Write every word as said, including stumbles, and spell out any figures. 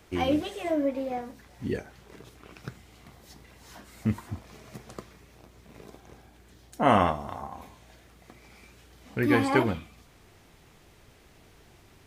Are you making a video? Yeah. Aww. What are you guys doing?